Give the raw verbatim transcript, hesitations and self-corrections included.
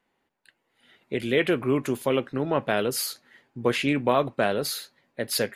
It later grew to Falaknuma Palace, Bashir Bagh Palace, et cetera.